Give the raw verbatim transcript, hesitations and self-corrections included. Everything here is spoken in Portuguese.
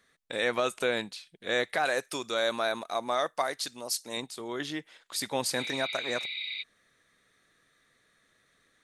É bastante. É, cara, é tudo. É, ma- a maior parte dos nossos clientes hoje se concentra em ata- em